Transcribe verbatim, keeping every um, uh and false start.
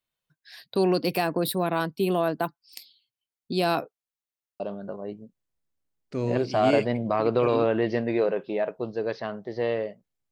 tullut ikään kuin suoraan tiloilta. Ja तो यार सारा ये दिन भागदौड़ वाली जिंदगी हो रखी है यार, कुछ जगह शांति से